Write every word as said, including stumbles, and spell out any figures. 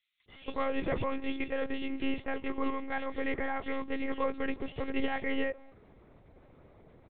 Hipócrita ponte की तरफ जिनकी इस तरह के बुलबुल गानों को लेकर आप लोगों के लिए बहुत बड़ी खुशखबरी आ गई है।